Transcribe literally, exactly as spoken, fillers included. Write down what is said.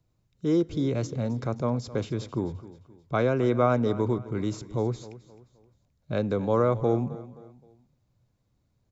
A P S N Katong Special School, Paya Lebar Neighbourhood Police Post, and The Moral Home